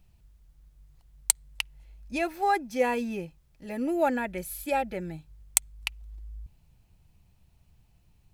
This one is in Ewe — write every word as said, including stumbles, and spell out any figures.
Yevuwo dze aye le nuwɔna ɖe sia ɖe me.